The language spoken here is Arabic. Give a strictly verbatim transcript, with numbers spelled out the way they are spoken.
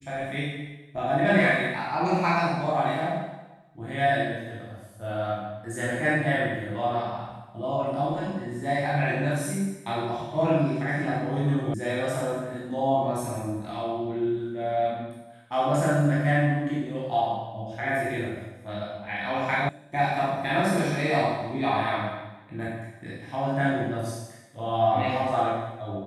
مش عارف ايه. فغالبا يعني اول حاجه انا هدور عليها، وهي اللي بتبقى في زي مكان امن كده، لو انا هدور الاول ازاي ابعد نفسي عن الاخطار، الحاجات اللي هتموتني من جوه، زي مثلا النار مثلا، او ال- او مثلا مكان ممكن يقع او حاجات زي كده. ف يعني اول حاجه ك... ك... كنفس بشريه او كطبيعه يعني، انك تحاول تنجو بنفسك، ماشي. وتحافظ على نفسك الاول.